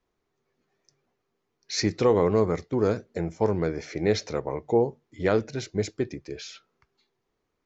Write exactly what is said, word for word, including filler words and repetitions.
S'hi troba una obertura en forma de finestra-balcó i altres més petites.